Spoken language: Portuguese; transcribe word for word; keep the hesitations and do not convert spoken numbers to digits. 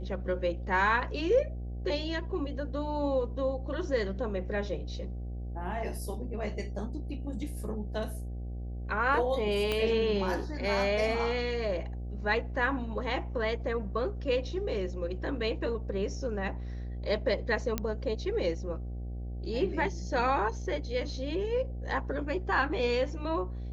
gente aproveitar. E tem a comida do, do cruzeiro também pra gente. Ah, eu soube que vai ter tanto tipos de frutas. Ah, tem. É, vai estar tá repleta, é um banquete mesmo. E também pelo preço, né? É para ser um banquete mesmo. E é vai mesmo. Só ser dia de aproveitar mesmo